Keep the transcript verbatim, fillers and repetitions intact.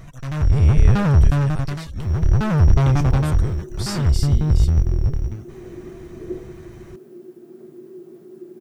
et euh, devenir athlétique. Et je pense que si, si, si